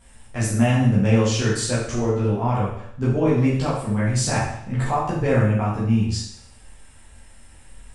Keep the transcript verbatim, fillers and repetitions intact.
As the man in the mail shirt stepped toward little Otto, the boy leaped up from where he sat and caught the Baron about the knees.